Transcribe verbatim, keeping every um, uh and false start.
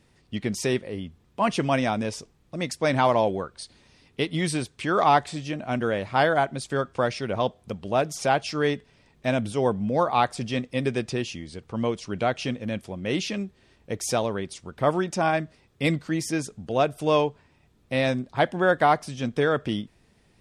You can save a bunch of money on this. Let me explain how it all works. It uses pure oxygen under a higher atmospheric pressure to help the blood saturate and absorb more oxygen into the tissues. It promotes reduction in inflammation, accelerates recovery time, increases blood flow, and hyperbaric oxygen therapy